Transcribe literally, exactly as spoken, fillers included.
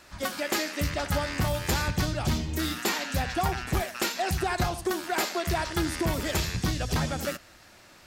Get, get this is just one more time to the beat and you don't quit. It's that old school rap with that new school hit. See the pipe and